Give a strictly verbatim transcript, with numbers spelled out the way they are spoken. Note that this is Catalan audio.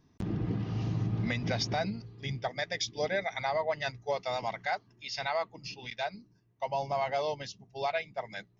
Mentrestant, l'Internet Explorer anava guanyant quota de mercat i s'anava consolidant com el navegador més popular a Internet.